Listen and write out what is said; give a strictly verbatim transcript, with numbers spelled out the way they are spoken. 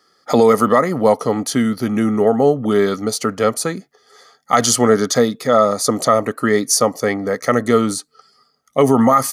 Hello everybody, welcome to The New Normal with Mister Dempsey. I just wanted to take uh, some time to create something that kind of goes over my